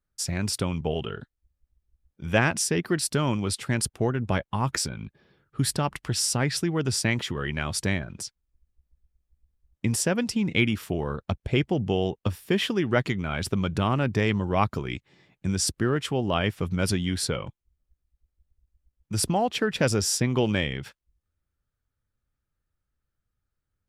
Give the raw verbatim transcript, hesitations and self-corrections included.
sandstone boulder. That sacred stone was transported by oxen, who stopped precisely where the sanctuary now stands. In seventeen eighty-four, a papal bull officially recognized the Madonna dei Miracoli in the spiritual life of Mezzaiuso. The small church has a single nave,